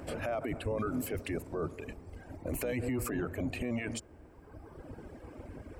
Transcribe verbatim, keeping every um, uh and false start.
happy two hundred fiftieth birthday, and thank you for your continued